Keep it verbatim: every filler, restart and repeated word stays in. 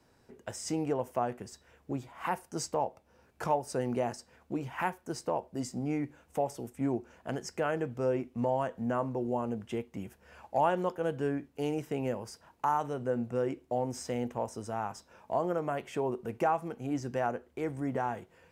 A singular focus. We have to stop coal seam gas. We have to stop this new fossil fuel, and it's going to be my number one objective. I am not going to do anything else other than be on Santos's ass. I'm going to make sure that the government hears about it every day.